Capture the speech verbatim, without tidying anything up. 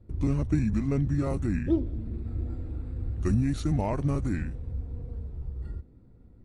तो यहाँ पे विलन भी आ गई, कहीं इसे मार ना दे।